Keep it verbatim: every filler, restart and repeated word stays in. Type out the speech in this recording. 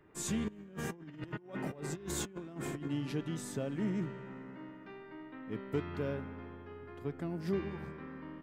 S'il me faut les doigts croisés sur l'infini, je dis salut. Et peut-être qu'un jour